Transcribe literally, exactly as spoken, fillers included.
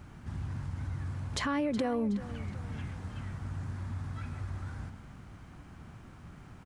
Tire dome.